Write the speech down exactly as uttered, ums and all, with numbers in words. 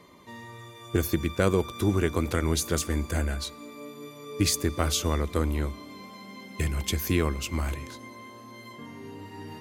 Precipitado octubre contra nuestras ventanas, diste paso al otoño y anocheció los mares.